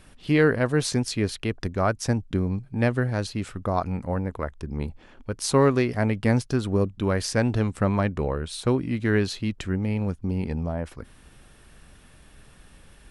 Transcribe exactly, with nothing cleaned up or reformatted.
Here, ever since he escaped the God-sent doom, never has he forgotten or neglected me. But sorely and against his will do I send him from my doors, so eager is he to remain with me in my affliction.